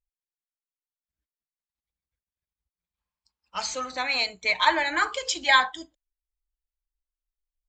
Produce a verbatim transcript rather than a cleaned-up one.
Assolutamente. Allora, non che ci dia tutti